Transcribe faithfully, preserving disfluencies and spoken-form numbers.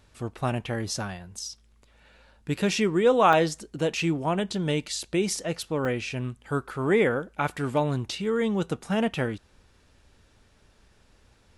for planetary science, because she realized that she wanted to make space exploration her career after volunteering with the planetary